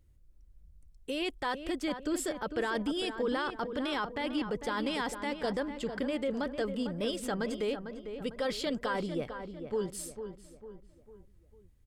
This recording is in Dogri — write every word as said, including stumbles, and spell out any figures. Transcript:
एह् तत्थ जे तुस अपराधियें कोला अपने आपै गी बचाने आस्तै कदम चुक्कने दे म्हत्तव गी नेईं समझदे, विकर्शनकारी ऐ। पुलस